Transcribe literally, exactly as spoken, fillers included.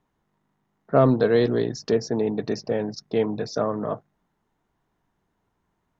From the railway station in the distance came the sound of